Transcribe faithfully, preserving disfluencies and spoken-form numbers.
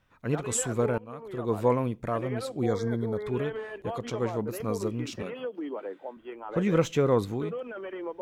a nie tylko suwerena, którego wolą i prawem jest ujarzmienie natury jako czegoś wobec nas zewnętrznego. Chodzi wreszcie o rozwój,